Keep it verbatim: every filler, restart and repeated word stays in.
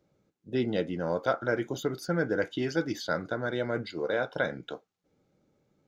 Degna di nota la ricostruzione della chiesa di Santa Maria Maggiore a Trento.